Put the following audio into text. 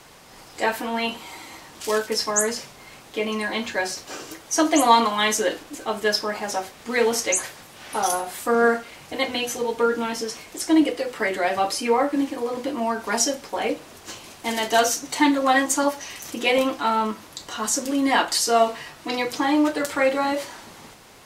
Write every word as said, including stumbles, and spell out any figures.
definitely work as far as getting their interest. Something along the lines of, the, of this where it has a realistic uh, fur and it makes little bird noises. It's going to get their prey drive up, so you are going to get a little bit more aggressive play. And that does tend to lend itself to getting um, possibly napped. So when you're playing with their prey drive,